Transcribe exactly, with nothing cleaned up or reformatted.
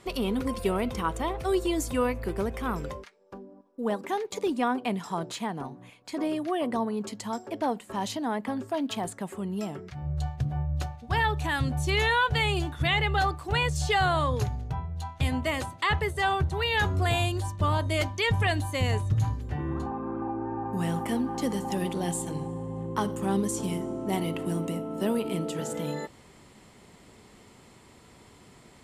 in with your and Tata or use your Google account. Welcome to the Young and Hot channel. Today we're going to talk about fashion icon Francesca Fournier. Welcome to the incredible quiz show! In this episode, we are playing Spot the Differences. Welcome to the third lesson. I promise you that it will be very interesting.